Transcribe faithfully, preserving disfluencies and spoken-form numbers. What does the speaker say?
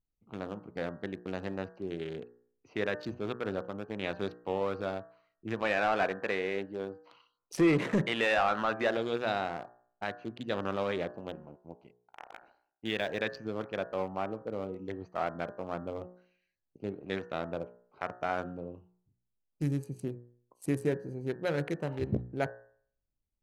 Claro, porque eran películas en las que sí era chistoso, pero ya cuando tenía a su esposa y se ponían a hablar entre ellos Sí, y le daban más diálogos a, a Chucky, ya uno lo veía como el man, como que... ah. Y era, era chistoso porque era todo malo, pero le gustaba andar tomando, le, le gustaba andar hartando. sí, sí, sí, sí. Sí es cierto, sí es cierto. Bueno, es que también la